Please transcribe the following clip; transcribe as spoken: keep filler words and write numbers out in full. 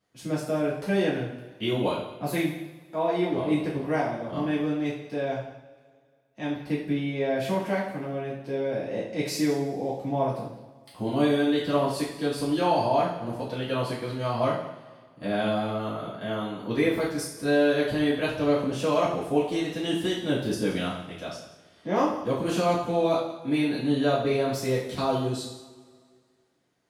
semestertröja nu. I år? Alltså, i, ja i år, ja. Inte på gravel då. Ja. Han har ju vunnit eh, M T B short track, han har vunnit eh, X C O och maraton. Hon har ju en likadan cykel som jag har. Hon har fått en likadan cykel som jag har. Eh, en, och det är faktiskt, eh, jag kan ju berätta vad jag kommer köra på. Folk är lite nyfikna ute i stugorna, Niklas. Ja. Jag kommer köra på min nya B M C Kaius